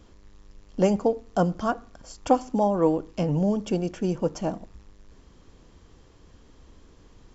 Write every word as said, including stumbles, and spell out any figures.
Lengkok Empat, Strathmore Road and Moon twenty three Hotel.